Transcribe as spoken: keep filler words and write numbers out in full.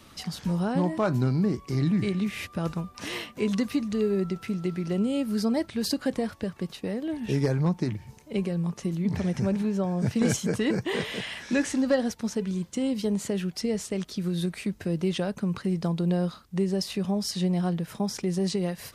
Sciences morales. Non, pas nommé, élu. Élu, pardon. Et depuis le, depuis le début de l'année, vous en êtes le secrétaire perpétuel. Également élu. Également élu, permettez-moi de vous en féliciter. Donc ces nouvelles responsabilités viennent s'ajouter à celles qui vous occupent déjà comme président d'honneur des Assurances Générales de France, les A G F.